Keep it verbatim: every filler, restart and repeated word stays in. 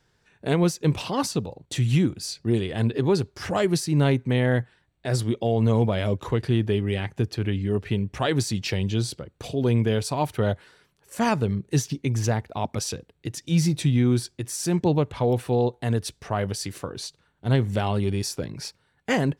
And it was impossible to use, really. And it was a privacy nightmare, as we all know by how quickly they reacted to the European privacy changes by pulling their software. Fathom is the exact opposite. It's easy to use, it's simple but powerful, and it's privacy first. And I value these things. And